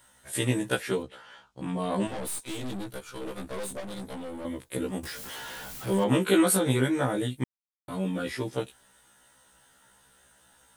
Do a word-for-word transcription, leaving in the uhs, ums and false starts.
عارفين ان انت في شغل، هم هم واثقين ان انت في شغل، فانت غصب عنك انت ما ما- ما بتكلمهمش. هو ممكن مثلا يرن عليك او ما يشوفك